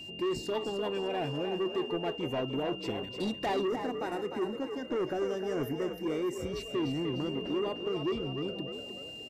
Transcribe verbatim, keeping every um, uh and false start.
Porque só com uma memória RAM eu vou ter como ativar o Dual Channel. E tá aí outra parada que eu nunca tinha trocado na minha vida, que é esse espelhinho. Mano, eu apanhei muito